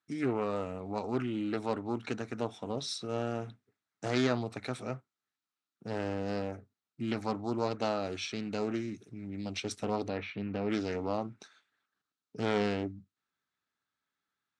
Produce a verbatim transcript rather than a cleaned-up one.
و وأقول ليفربول كده، كده وخلاص. آآ هي متكافئة. آآ ليفربول واخدة عشرين دوري، مانشستر واخدة عشرين دوري زي بعض. آآ